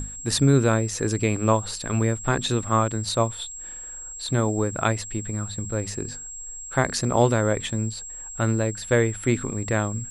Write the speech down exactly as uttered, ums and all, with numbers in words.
The smooth ice is again lost, and we have patches of hard and soft snow with ice peeping out in places, cracks in all directions, and legs very frequently down.